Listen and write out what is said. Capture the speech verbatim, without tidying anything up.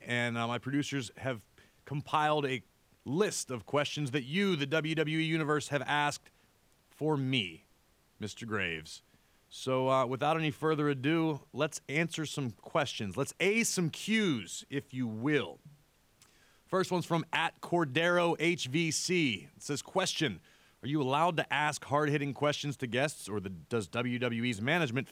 and uh, my producers have compiled a list of questions that you, the W W E Universe, have asked for me, Mister Graves. So uh, without any further ado, let's answer some questions. Let's A some Q's, if you will. First one's from at Cordero H V C. It says, question, are you allowed to ask hard-hitting questions to guests, or the, does W W E's management